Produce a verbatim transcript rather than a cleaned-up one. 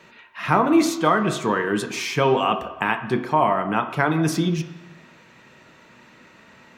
How many Star Destroyers show up at D'Qar? I'm not counting the siege